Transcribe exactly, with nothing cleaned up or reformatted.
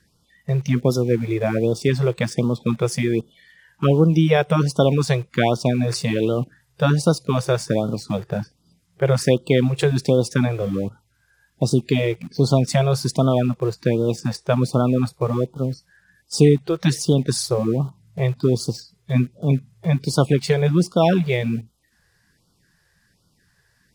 en tiempos de debilidades, y eso es lo que hacemos juntos. Así de, algún día todos estaremos en casa, en el cielo, todas estas cosas serán resueltas, pero sé que muchos de ustedes están en dolor, así que sus ancianos están orando por ustedes, estamos orando unos por otros. Si tú te sientes solo en tus, en, en, en tus aflicciones, busca a alguien.